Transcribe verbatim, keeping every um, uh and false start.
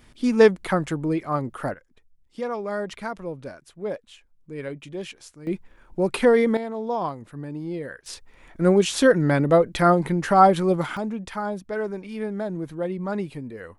He lived comfortably on credit. He had a large capital of debts which, laid out judiciously, will carry a man along for many years, and in which certain men about town contrive to live a hundred times better than even men with ready money can do.